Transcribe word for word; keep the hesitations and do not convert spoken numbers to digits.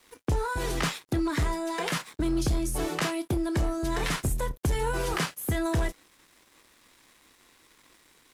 You're my highlight, make me shine so bright in the moonlight. Step two, silhouette.